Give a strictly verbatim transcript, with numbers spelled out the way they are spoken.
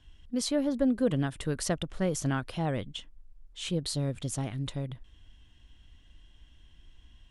"Monsieur has been good enough to accept a place in our carriage," she observed as I entered.